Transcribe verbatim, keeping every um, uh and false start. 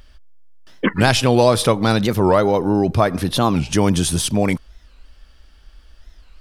National Livestock Manager for Ray White Rural, Peyton Fitzsimons, joins us this morning.